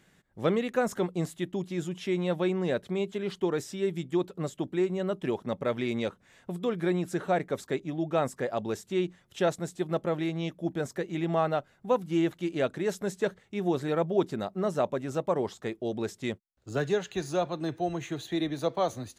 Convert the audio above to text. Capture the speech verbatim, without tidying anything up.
В Американском институте изучения войны отметили, что Россия ведет наступление на трех направлениях. Вдоль границы Харьковской и Луганской областей, в частности в направлении Купянска и Лимана, в Авдеевке и окрестностях и возле Работина на западе Запорожской области. Задержки с западной помощью в сфере безопасности